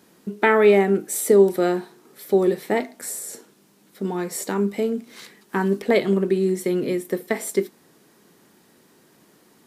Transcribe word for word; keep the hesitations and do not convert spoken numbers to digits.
Barry M Silver Foil Effects for my stamping, and the plate I'm going to be using is the Festive